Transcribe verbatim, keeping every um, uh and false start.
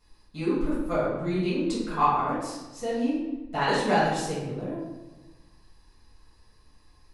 "You prefer reading to cards?" said he. "That is rather singular."